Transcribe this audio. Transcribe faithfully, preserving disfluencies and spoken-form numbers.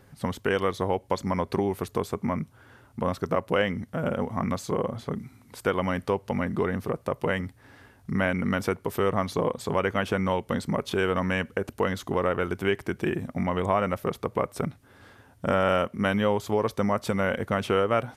som spelare så hoppas man och tror förstås att man bara ska ta poäng. Eh, annars så, så ställer man inte upp om man inte går in för att ta poäng. Men, men sett på förhand så, så var det kanske en nollpoängsmatch, även om ett poäng skulle vara väldigt viktigt i, om man vill ha den där första platsen. Uh, men jo, svåraste matchen är, är kanske över.